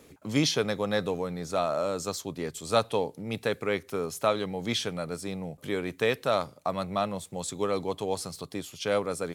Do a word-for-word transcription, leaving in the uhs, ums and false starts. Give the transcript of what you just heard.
više nego nedovoljni za, za svu djecu. Zato mi taj projekt stavljamo više na razinu prioriteta. Amandmanom smo osigurali gotovo osamsto tisuća eura za